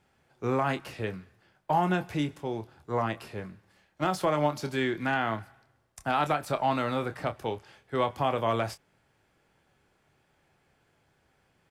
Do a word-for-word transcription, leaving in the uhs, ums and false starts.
like him. Honor people like him. And that's what I want to do now. Uh, I'd like to honor another couple who are part of our lesson.